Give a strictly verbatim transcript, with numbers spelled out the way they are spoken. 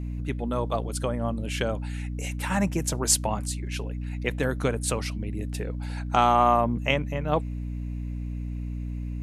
people know about what's going on in the show, it kind of gets a response usually if they're good at social media too. Um, and and. Uh,